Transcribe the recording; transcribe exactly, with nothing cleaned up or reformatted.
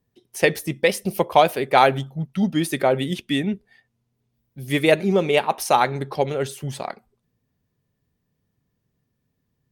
selbst die besten Verkäufer, egal wie gut du bist, egal wie ich bin, wir werden immer mehr Absagen bekommen als Zusagen.